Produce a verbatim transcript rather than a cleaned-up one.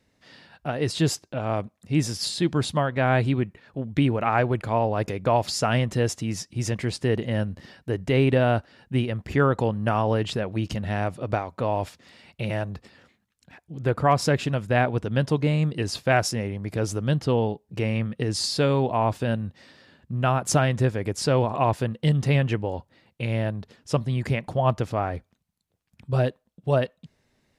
Uh, it's just, uh, he's a super smart guy. He would be what I would call like a golf scientist. He's he's interested in the data, the empirical knowledge that we can have about golf. And the cross-section of that with the mental game is fascinating because the mental game is so often not scientific. It's so often intangible and something you can't quantify. But what